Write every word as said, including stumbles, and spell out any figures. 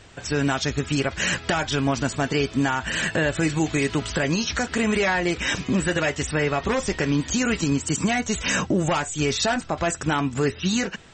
наших эфиров. Также можно смотреть на э, Facebook и YouTube страничках Крым Реалии. Задавайте свои вопросы, комментируйте, не стесняйтесь. У вас есть шанс попасть к нам в эфир.